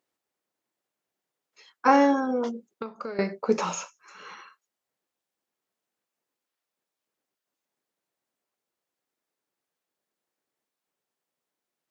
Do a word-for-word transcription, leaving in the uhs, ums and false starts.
Ah, ok, coitado.